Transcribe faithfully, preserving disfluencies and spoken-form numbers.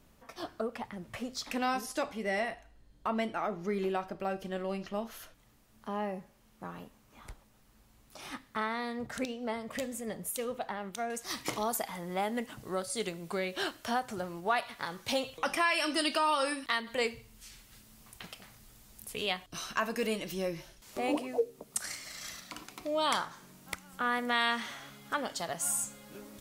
Ochre and peach. Can I stop you there? I meant that I really like a bloke in a loincloth. Oh, right. And cream and crimson and silver and rose, violet and lemon, russet and grey, purple and white and pink. Okay, I'm gonna go. And blue. Okay, see ya. Have a good interview. Thank you. Well, I'm uh, I'm not jealous.